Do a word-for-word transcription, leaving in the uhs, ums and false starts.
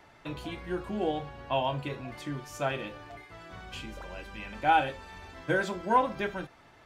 and keep your cool. Oh, I'm getting too excited. She's a lesbian. Got it. There's a world of difference